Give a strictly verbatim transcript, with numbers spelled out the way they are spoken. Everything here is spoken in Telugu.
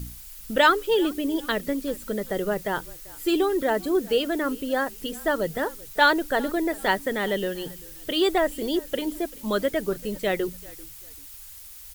బ్రాహ్మీ లిపిని అర్థం చేసుకున్న తరువాత, సిలోన్ రాజు దేవనాంపియా తిస్సా వద్ద తాను కనుగొన్న శాసనాలలోని ప్రియదాసిని ప్రిన్సెప్ మొదట గుర్తించాడు.